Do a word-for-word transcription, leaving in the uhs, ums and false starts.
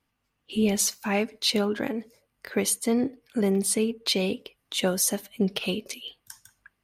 He has five children: Kristen, Lindsay, Jake, Joseph and Katie.